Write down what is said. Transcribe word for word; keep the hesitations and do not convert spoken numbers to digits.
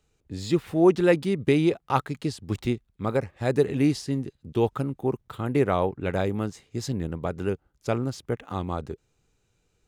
زِ فوج لٕگہِ بییہِ اکھ أکِس بٕتھہِ، مگر حیدر علی سٕنٛدِ دھوکھن کوٚر کھانڈے راو لڑایہِ منٛز حِصہٕ نِنہٕ بدلہٕ ژلنَس پٮ۪ٹھ آمادٕ۔